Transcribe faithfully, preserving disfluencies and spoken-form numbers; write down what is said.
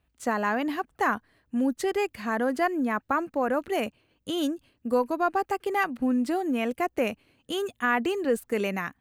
ᱪᱟᱞᱟᱣᱮᱱ ᱦᱟᱯᱛᱟ ᱢᱩᱪᱟᱹᱫ ᱨᱮ ᱜᱷᱟᱨᱚᱸᱡᱽᱟᱱ ᱧᱟᱯᱟᱢ ᱯᱚᱨᱚᱵ ᱨᱮ ᱤᱧ ᱜᱚᱜᱚᱼᱵᱟᱵᱟ ᱛᱟᱹᱠᱤᱱᱟᱜ ᱵᱷᱩᱧᱡᱟᱹᱣ ᱧᱮᱞ ᱠᱟᱛᱮ ᱤᱧ ᱟᱹᱰᱤᱧ ᱨᱟᱹᱥᱠᱟᱹ ᱞᱮᱱᱟ ᱾